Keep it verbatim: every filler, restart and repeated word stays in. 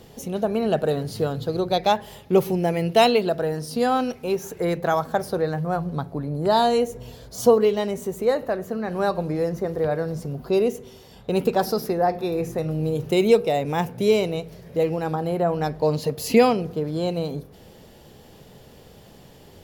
sino también en la prevención. Yo creo que acá lo fundamental es la prevención, es eh, trabajar sobre las nuevas masculinidades, sobre la necesidad de establecer una nueva convivencia entre varones y mujeres. En este caso se da que es en un ministerio que además tiene de alguna manera una concepción que viene